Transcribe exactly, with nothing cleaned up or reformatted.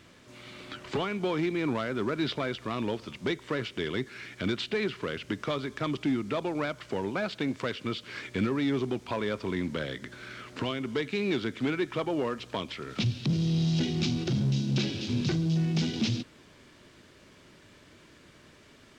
Freund Bohemian Rye, the ready sliced round loaf that's baked fresh daily, and it stays fresh because it comes to you double wrapped for lasting freshness in a reusable polyethylene bag. Freund Baking is a Community Club Award sponsor.